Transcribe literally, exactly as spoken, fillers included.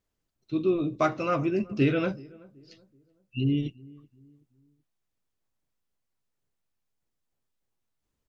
Tudo impacta na vida inteira, né? E